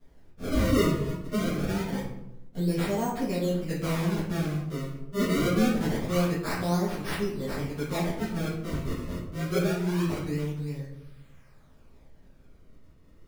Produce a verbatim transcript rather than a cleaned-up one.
And they set out to get into the band, and throw the stars and sweetness into the desert. But I need to be over here.